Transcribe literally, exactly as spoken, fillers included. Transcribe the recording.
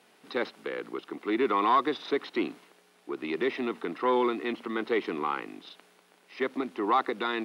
Test bed was completed on August sixteenth with the addition of control and instrumentation lines. Shipment to Rocketdyne